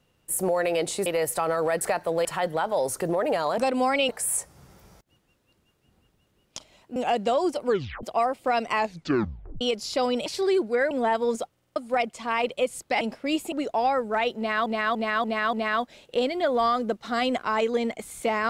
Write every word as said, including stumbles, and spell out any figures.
This morning, and she's latest on our Red's got the late tide levels. Good morning, Ellen. Good morning. Uh, those results are from after. It's showing actually where levels of red tide is increasing. We are right now, now, now, now, now, in and along the Pine Island Sound.